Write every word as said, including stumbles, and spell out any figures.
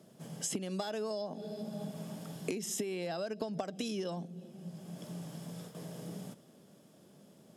Sin embargo, ese haber compartido